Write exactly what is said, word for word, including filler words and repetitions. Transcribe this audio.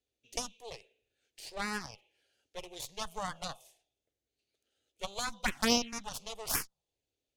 deeply, tried, but it was never enough. The love behind me was never